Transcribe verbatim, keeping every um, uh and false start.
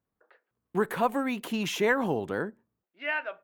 Recovery Key shareholder? Yeah, the